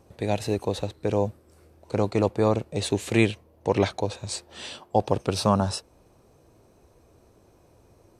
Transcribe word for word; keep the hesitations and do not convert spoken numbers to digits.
pegarse de cosas, pero creo que lo peor es sufrir por las cosas o por personas.